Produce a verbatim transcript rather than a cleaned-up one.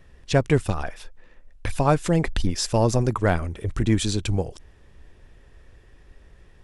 Chapter five. A five franc piece falls on the ground and produces a tumult.